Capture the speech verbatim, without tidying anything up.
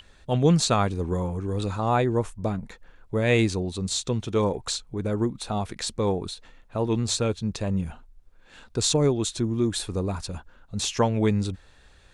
On one side of the road rose a high, rough bank, where hazels and stunted oaks, with their roots half exposed, held uncertain tenure. The soil was too loose for the latter, and strong winds